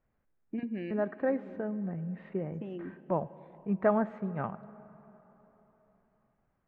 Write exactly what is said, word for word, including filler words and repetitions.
Uhum. Melhor que traição, né? Infiéis. Sim. Bom, então assim, ó.